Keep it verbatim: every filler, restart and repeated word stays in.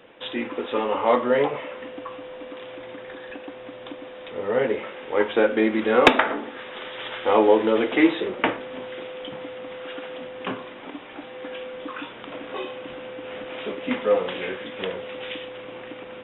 Steve puts on a hog ring. Alrighty, wipes that baby down. Now I'll load another casing. So keep running here if you can.